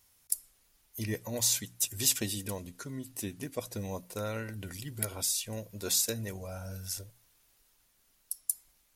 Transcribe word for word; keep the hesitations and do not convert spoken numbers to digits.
Il est ensuite vice-président du comité départemental de libération de Seine-et-Oise.